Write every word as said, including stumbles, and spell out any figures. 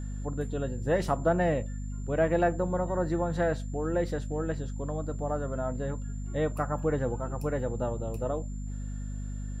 পড়তে চলেছে, সেই সাবধানে পড়ে গেলে একদম মনে করো জীবন শেষ, পড়লেই শেষ পড়লেই শেষ, কোনো মতে পড়া যাবে না। আর যাই হোক, এই কাকা পড়ে যাবো কাকা পড়ে যাবো, দাঁড়াও দাঁড়াও দাঁড়াও